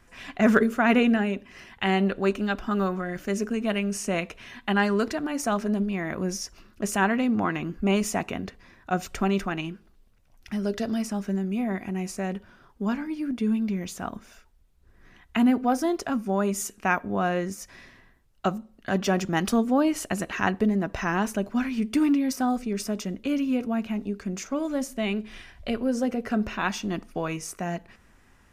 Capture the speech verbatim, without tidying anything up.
every Friday night and waking up hungover, physically getting sick. And I looked at myself in the mirror. It was a Saturday morning, May second of twenty twenty. I looked at myself in the mirror and I said, what are you doing to yourself? And it wasn't a voice that was a, a judgmental voice as it had been in the past. Like, what are you doing to yourself? You're such an idiot. Why can't you control this thing? It was like a compassionate voice that